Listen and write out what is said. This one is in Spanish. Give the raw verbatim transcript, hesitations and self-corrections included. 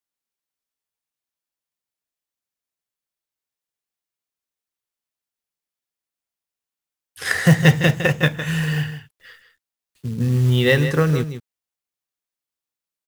Ni dentro ni